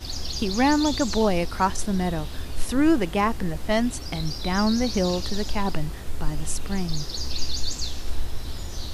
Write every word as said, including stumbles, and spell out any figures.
He ran like a boy across the meadow, through the gap in the fence, and down the hill to the cabin by the spring.